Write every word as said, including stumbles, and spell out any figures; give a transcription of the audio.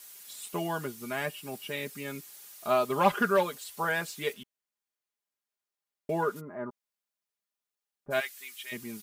Storm is the national champion. Uh, the Rock and Roll Express, yet Orton and tag team champions